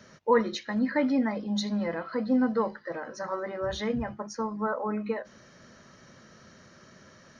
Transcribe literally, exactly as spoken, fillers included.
– Олечка, не ходи на инженера, ходи на доктора, – заговорила Женя, подсовывая Ольге